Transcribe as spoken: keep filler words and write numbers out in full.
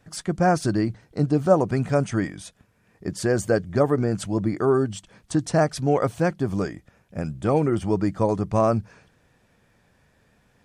capacity in developing countries. It says that governments will be urged to tax more effectively, and donors will be called upon